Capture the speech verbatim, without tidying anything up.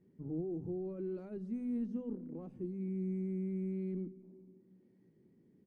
هو العزيز الرحيم.